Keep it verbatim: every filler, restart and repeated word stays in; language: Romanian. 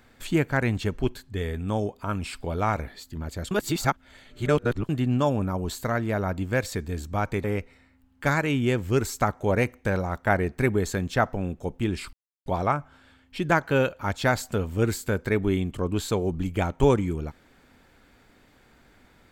Fiecare început de nou an școlar, stimați ascultători, din nou în Australia la diverse dezbatere care e vârsta corectă la care trebuie să înceapă un copil școala și dacă această vârstă trebuie introdusă obligatoriu la